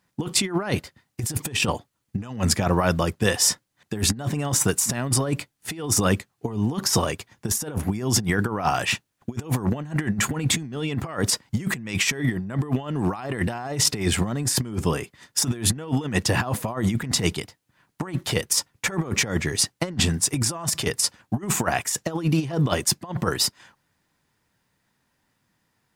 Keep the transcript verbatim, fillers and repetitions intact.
Look to your right. It's official. No one's got a ride like this. There's nothing else that sounds like, feels like, or looks like the set of wheels in your garage. With over one hundred twenty-two million parts, you can make sure your number one ride or die stays running smoothly, so there's no limit to how far you can take it. Brake kits, turbochargers, engines, exhaust kits, roof racks, L E D headlights, bumpers.